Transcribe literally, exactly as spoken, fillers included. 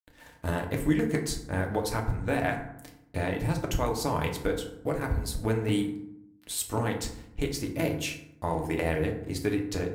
Uh, if we look at uh, what's happened there, uh, it has got twelve sides, but what happens when the sprite hits the edge of the area is that it uh,